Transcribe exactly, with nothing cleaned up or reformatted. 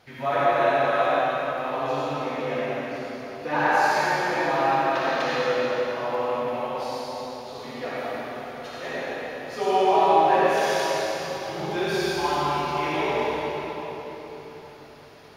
Divide that by one thousand milliamps. That's going to be multiplied by our inputs. So be careful. Okay? So um, let's do this on a table.